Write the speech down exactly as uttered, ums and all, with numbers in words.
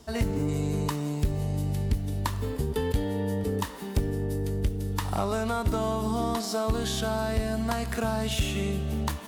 але надовго залишає найкращі